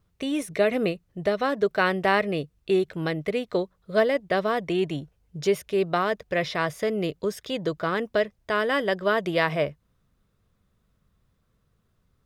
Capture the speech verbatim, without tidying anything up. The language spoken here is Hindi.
तीसगढ़ में दवा दुकानदार ने, एक मंत्री को ग़लत दवा दे दी, जिसके बाद प्रशासन ने उसकी दुकान पर ताला लगवा दिया है.